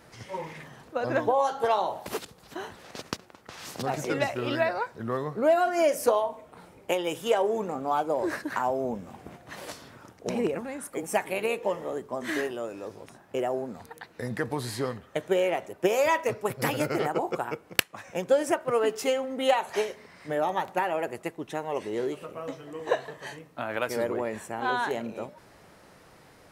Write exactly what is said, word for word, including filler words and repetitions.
Potro. No, ¿Y, le, ¿Y luego? ¿Y luego? Luego de eso, elegí a uno, no a dos, a uno. uno. Exageré con lo de conté lo de los dos. Era uno. ¿En qué posición? Espérate, espérate, pues cállate la boca. Entonces aproveché un viaje. Me va a matar ahora que esté escuchando lo que yo dije. Ah, gracias. Qué vergüenza, güey. Lo siento.